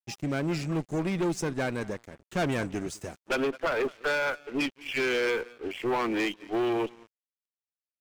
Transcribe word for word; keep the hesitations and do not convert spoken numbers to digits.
نیشتیمانی ژن و کوڵی لەو سەردانە دەکەن کامیان دروستە؟ بەڵێ تا ئێستا هیچ ژوانێک بۆ